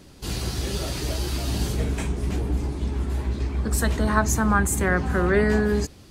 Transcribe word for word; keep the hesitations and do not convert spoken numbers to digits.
Looks like they have some on Sarah Perus.